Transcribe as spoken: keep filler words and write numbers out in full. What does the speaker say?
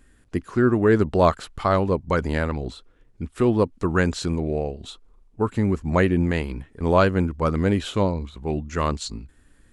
They cleared away the blocks piled up by the animals and filled up the rents in the walls, working with might and main, enlivened by the many songs of old Johnson.